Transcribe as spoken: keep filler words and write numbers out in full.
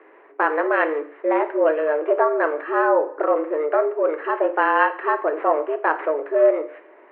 ปาล์มน้ำมันและถั่วเหลืองที่ต้องนำเข้ารวมถึงต้นทุนค่าไฟฟ้าค่าขนส่งที่ปรับสูงขึ้น